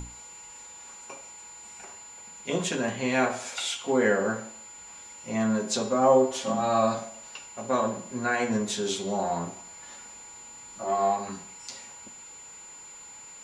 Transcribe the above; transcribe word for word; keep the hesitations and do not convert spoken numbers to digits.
inch and a half square, and it's about uh, about nine inches long. Um,